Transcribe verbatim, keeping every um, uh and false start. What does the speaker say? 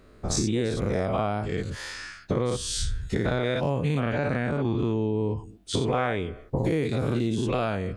dia seperti apa gitu. Terus kita lihat, oh ini mereka ternyata butuh supply, oke kita kerja di supply.